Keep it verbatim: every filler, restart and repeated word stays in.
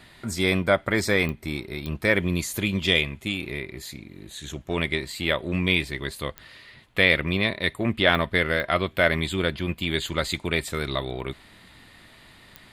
Azienda presenti in termini stringenti, eh, si, si suppone che sia un mese questo termine, ecco, un piano per adottare misure aggiuntive sulla sicurezza del lavoro.